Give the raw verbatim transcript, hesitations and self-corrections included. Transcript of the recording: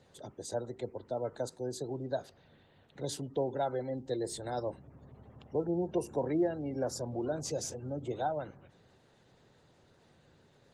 a pesar de que portaba casco de seguridad, resultó gravemente lesionado. Los minutos corrían y las ambulancias no llegaban.